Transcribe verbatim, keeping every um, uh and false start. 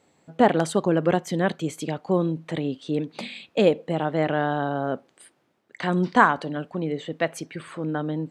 per la sua collaborazione artistica con Tricky e per aver cantato in alcuni dei suoi pezzi più fondamentali